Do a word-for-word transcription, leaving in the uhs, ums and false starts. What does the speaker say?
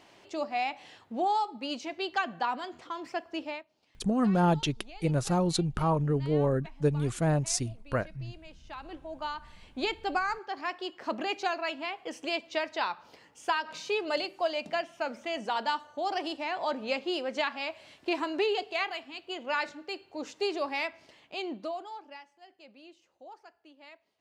जो है वो बीजेपी का दामन थाम सकती है। It's more magic in a thousand pound reward than you fancy, Breton. BJP में शामिल होगा, ये तमाम तरह की खबरें चल रही हैं, इसलिए चर्चा साक्षी मलिक को लेकर सबसे ज्यादा हो रही है और यही वजह है कि हम भी ये कह रहे हैं कि राजनीतिक कुश्ती जो है इन दोनों रेसलर के बीच हो सकती है।